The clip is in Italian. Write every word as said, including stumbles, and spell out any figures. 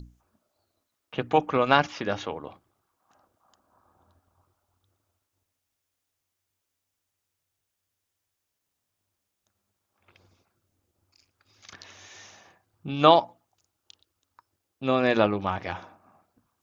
Che può clonarsi da solo. No, non è la lumaca.